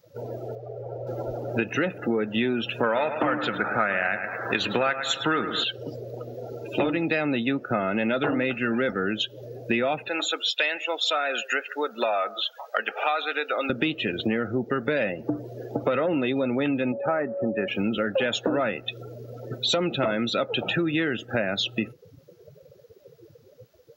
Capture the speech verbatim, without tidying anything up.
The driftwood used for all parts of the kayak is black spruce. Floating down the Yukon and other major rivers, the often substantial-sized driftwood logs are deposited on the beaches near Hooper Bay, but only when wind and tide conditions are just right. Sometimes up to two years pass before